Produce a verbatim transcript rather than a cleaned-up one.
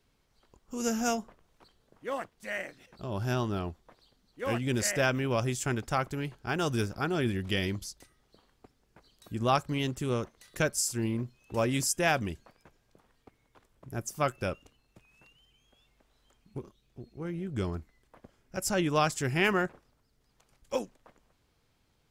Who the hell? You're dead. Oh, hell no. You're Are you gonna dead. stab me while he's trying to talk to me? I know this. I know your games. You lock me into a cutscene while you stab me. That's fucked up. Where are you going? That's how you lost your hammer. Oh!